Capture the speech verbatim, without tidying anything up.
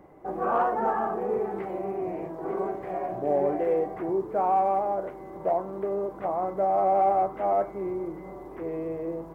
বলে তুষার দণ্ড খাদা কাঠি